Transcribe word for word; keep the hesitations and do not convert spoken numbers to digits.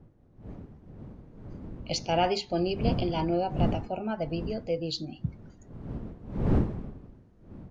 Estará disponible en la nueva plataforma de vídeo de Disney.